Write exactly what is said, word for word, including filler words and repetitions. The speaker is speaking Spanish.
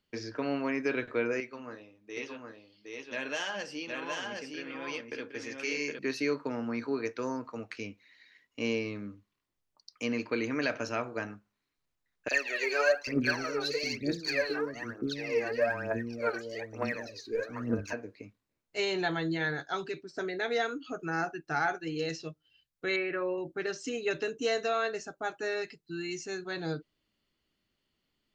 Pues es como un bonito recuerdo ahí como de, de eso, como de, de eso. La verdad, sí, la no, verdad, siempre sí, me iba bien, pero pues es que bien, pero... yo sigo como muy juguetón, como que eh, en el colegio me la pasaba jugando. ¿Sabes? Yo llegaba temprano, no sé, yo estudiaba en la mañana, no sé, allá, ¿cómo era? ¿Estudiabas en la tarde o qué? En la mañana, aunque pues también habían jornadas de tarde y eso, pero, pero sí, yo te entiendo en esa parte de que tú dices, bueno,